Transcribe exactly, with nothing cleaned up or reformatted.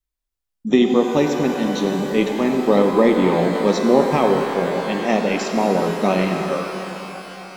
The replacement engine, a twin-row radial, was more powerful and had a smaller diameter.